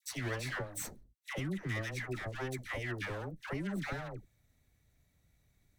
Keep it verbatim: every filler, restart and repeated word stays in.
T-R Insurance. Can you manage your coverage, pay your bill, or even pay